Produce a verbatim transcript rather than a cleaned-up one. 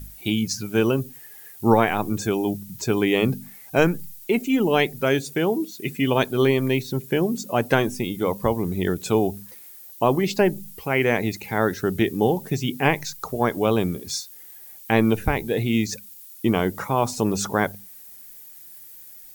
he's the villain right up until, until the end. Um, if you like those films, if you like the Liam Neeson films, I don't think you've got a problem here at all. I wish they played out his character a bit more because he acts quite well in this. And the fact that he's, you know, cast on the scrap